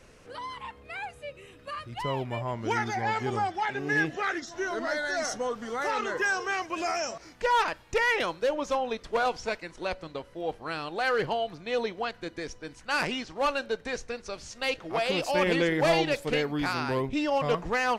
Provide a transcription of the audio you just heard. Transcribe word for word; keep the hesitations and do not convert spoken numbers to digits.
Lord have mercy. He told Muhammad he was gonna get him. Why the man body still right there? Ain't supposed to be laying Call there. the damn ambulance. God damn, there was only twelve seconds left in the fourth round. Larry Holmes nearly went the distance. Now he's running the distance of Snake Way on his Larry way Holmes to for King that reason, Kai. Bro. He on huh? the ground